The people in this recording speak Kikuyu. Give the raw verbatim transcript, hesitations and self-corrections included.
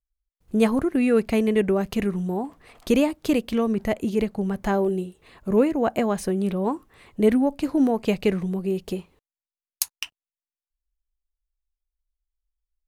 Nyahururu yũĩkaine nĩ ũndũ wa kĩrurumo kĩrĩa kĩrĩ kilomita igĩrĩ kuma taũni. Rũĩ rwa Ewasonyiro nĩruo kĩhumo kĩa kĩrurumo gĩkĩ.